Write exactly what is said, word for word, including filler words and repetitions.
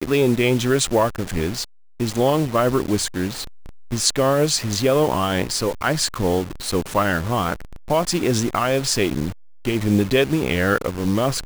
and dangerous walk of his, his long vibrant whiskers, his scars, his yellow eye, so ice-cold, so fire-hot, haughty as the eye of Satan, gave him the deadly air of a musk